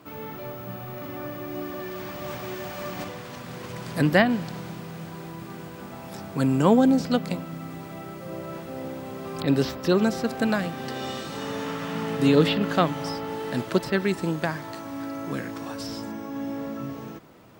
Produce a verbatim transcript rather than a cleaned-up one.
And then, when no one is looking, in the stillness of the night, the ocean comes and puts everything back where it was.